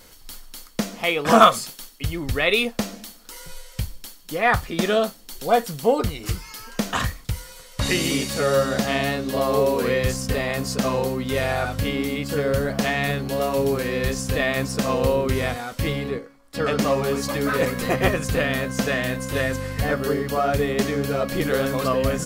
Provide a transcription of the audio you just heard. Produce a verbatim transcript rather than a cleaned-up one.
Hey, Lux, are you ready? Yeah, Peter. Let's boogie. Peter and Lois dance, oh yeah. Peter and Lois dance, oh yeah. Peter and Lois do their dance, dance, dance, dance. Everybody do the Peter and Lois